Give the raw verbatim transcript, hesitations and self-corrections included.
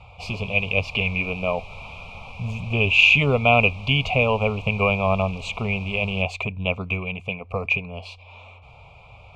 this is an N E S game, even though the sheer amount of detail of everything going on on the screen, the N E S could never do anything approaching this.